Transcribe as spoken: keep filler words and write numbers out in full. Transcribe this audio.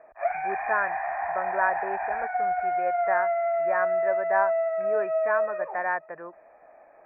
ꯚꯨꯇꯥꯟ, ꯕꯪꯒ꯭ꯂꯥꯗꯦꯁ ꯑꯃꯁꯨꯡ ꯇꯤꯕꯦꯠꯇ ꯌꯥꯝꯗ꯭ꯔꯕꯗ ꯃꯤꯑꯣꯏ ꯆꯥꯝꯃꯒ ꯇꯔꯥꯇꯔꯨꯛ,